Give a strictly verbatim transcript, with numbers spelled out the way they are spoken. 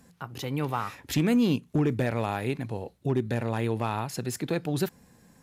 a Břeňová. Příjmení Uliberlaj nebo Uliberlajová se vyskytuje pouze v